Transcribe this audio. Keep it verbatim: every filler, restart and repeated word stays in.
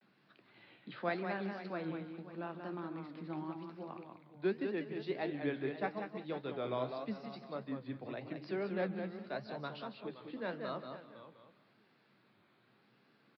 Il faut aller vers les citoyens pour leur demander ce qu'ils ont envie de voir. Doté d'un budget annuel de quarante millions de dollars spécifiquement dédié pour la culture, l'administration Marchand souhaite finalement